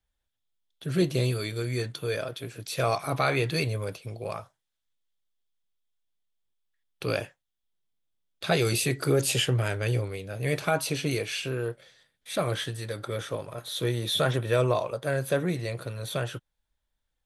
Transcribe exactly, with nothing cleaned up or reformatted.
就瑞典有一个乐队啊，就是叫阿巴乐队，你有没有听过啊？对，他有一些歌其实蛮蛮有名的，因为他其实也是上个世纪的歌手嘛，所以算是比较老了，但是在瑞典可能算是。